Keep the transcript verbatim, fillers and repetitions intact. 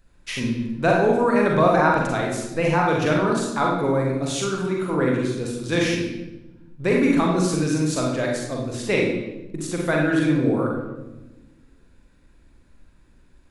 that over and above appetites, they have a generous, outgoing, assertively courageous disposition. They become the citizen subjects of the state, its defenders in war,